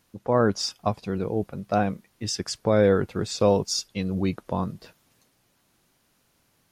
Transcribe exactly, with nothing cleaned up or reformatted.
Departs after the open time is expired results in weak bond.